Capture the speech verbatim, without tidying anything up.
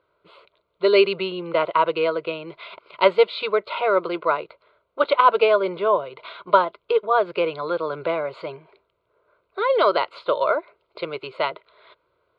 The lady beamed at Abigail again, as if she were terribly bright, which Abigail enjoyed, but it was getting a little embarrassing. "I know that store," Timothy said.